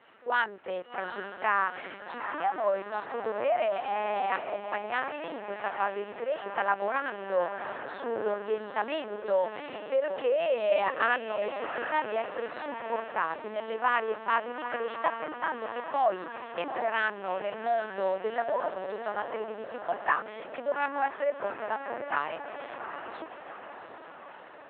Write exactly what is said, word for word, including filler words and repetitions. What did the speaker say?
quante partita abbiamo il nostro dovere è accompagnarli in questa fase di crescita lavorando sull'orientamento, perché hanno necessità di essere supportati nelle varie fasi di crescita, pensando che poi entreranno nel mondo del lavoro con tutta una serie di difficoltà che dovranno essere pronti ad affrontare.